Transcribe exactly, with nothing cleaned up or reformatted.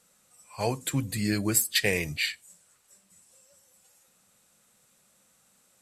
How to deal with change.